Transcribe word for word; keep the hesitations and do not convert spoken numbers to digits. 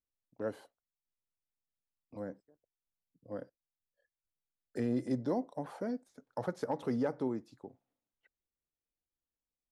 Bref, ouais, ouais. Et, et donc, en fait, en fait, c'est entre Yato et Tico.